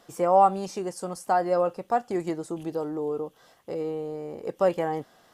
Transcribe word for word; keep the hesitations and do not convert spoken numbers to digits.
Se ho amici che sono stati da qualche parte io chiedo subito a loro e, e poi chiaramente